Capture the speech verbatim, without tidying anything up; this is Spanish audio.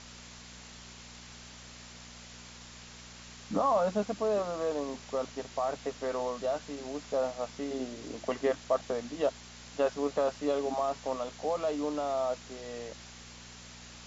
No, eso se puede beber en cualquier parte, pero ya si buscas así en cualquier parte del día, ya si buscas así algo más con alcohol, hay una que